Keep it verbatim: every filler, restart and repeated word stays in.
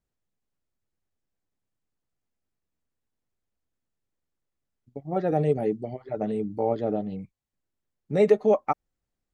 बहुत ज्यादा नहीं भाई, बहुत ज्यादा नहीं, बहुत ज्यादा नहीं। नहीं देखो,